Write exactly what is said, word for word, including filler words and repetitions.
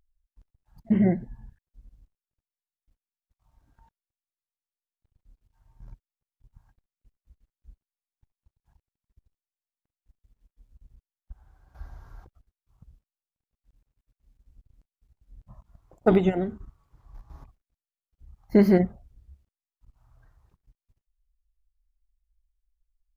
Hı hı. Tabii canım. Hı hı.